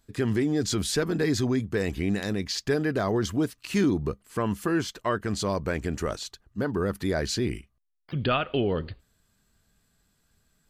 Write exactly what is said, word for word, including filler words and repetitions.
The convenience of seven days a week banking and extended hours with Cube from First Arkansas Bank and Trust. Member F D I C. Dot org.